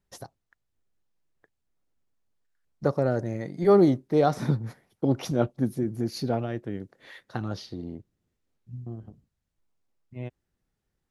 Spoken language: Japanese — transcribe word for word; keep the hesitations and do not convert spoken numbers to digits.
した。だからね、夜行って朝の飛行機なんて全然知らないという悲しい。うんね